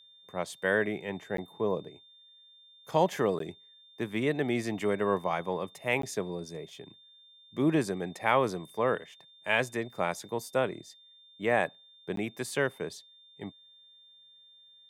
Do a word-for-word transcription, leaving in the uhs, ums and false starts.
prosperity, and tranquility. Culturally, the Vietnamese enjoyed a revival of Tang civilization. Buddhism and Taoism flourished, as did classical studies. Yet, beneath the surface,